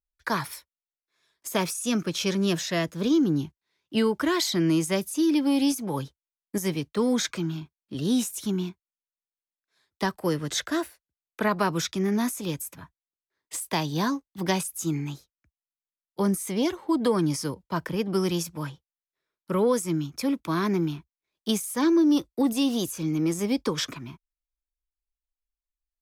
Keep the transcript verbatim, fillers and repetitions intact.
шкаф, совсем почерневший от времени и украшенный затейливой резьбой, завитушками, листьями. Такой вот шкаф, прабабушкино наследство, стоял в гостиной. Он сверху донизу покрыт был резьбой, розами, тюльпанами и самыми удивительными завитушками.